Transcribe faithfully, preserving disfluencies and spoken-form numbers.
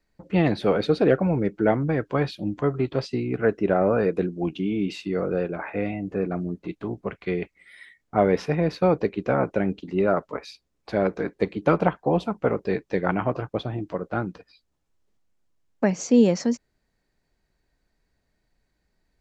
Pienso, eso sería como mi plan B, pues, un pueblito así retirado de- del bullicio, de la gente, de la multitud, porque a veces eso te quita tranquilidad, pues. O sea, te, te quita otras cosas, pero te, te ganas otras cosas importantes. Pues sí, eso